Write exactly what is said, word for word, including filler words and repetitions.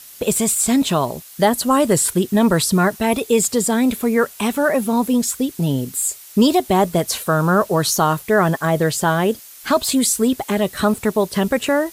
is essential. That's why the Sleep Number Smart Bed is designed for your ever-evolving sleep needs. Need a bed that's firmer or softer on either side? Helps you sleep at a comfortable temperature?